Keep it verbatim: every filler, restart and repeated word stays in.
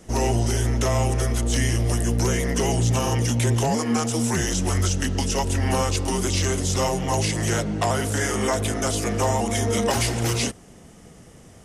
Rolling down in the deep when your brain goes numb. You can call it mental freeze when there's people talk too much. Put that shit in slow motion, yet I feel like an astronaut in the ocean.